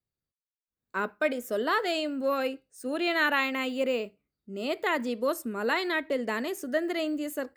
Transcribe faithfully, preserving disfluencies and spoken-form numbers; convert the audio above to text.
அப்படி சொல்லாதேயும் போய் சூரியநாராயண ஐயரே, நேதாஜி போஸ் மலாய் நாட்டில் தானே சுதந்திர இந்திய சர்க்கார்